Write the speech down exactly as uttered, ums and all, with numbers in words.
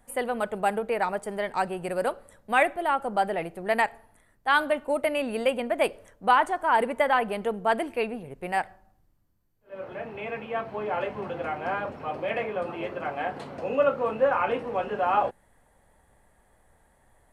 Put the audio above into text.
செல்வம் மற்றும் பண்டோட்டி ராமச்சந்திரன் ஆகிய இருவரும் மழுப்பலாக பதில் அளித்துள்ளனர். தாங்கள் கூட்டணியில் இல்லை என்பதை பாஜக அறிவித்ததா என்றும் பதில் கேள்வி எழுப்பினர். நேரடியா போய் அழைப்பு விடுறாங்க, மேடைகளை வந்து ஏத்துறாங்க. உங்களுக்கு வந்து அழைப்பு வந்ததா?